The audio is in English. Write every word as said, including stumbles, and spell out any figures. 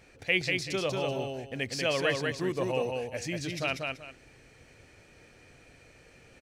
patience, patience to the, to the hole, and acceleration, acceleration through the hole, as he's as just he's trying to.